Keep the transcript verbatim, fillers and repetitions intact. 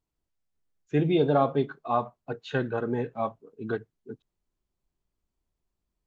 फिर भी अगर आप एक आप अच्छे घर में आप एक